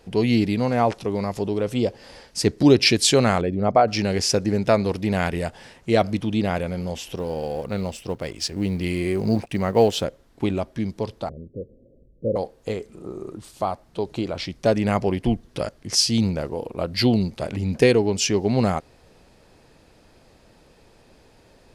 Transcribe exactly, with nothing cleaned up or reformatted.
Ieri non è altro che una fotografia, seppur eccezionale, di una pagina che sta diventando ordinaria e abitudinaria nel nostro, nel nostro paese. Quindi un'ultima cosa, quella più importante, però è il fatto che la città di Napoli tutta, il sindaco, la giunta, l'intero consiglio comunale